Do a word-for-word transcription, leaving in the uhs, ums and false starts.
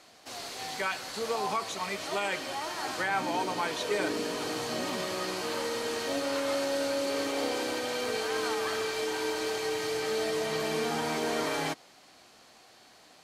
It's got two little hooks on each leg to grab all of my skin.